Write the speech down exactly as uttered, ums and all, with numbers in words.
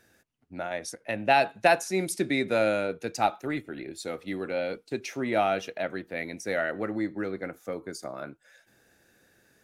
Nice. And that that seems to be the the top three for you. So if you were to to triage everything and say, all right, what are we really going to focus on?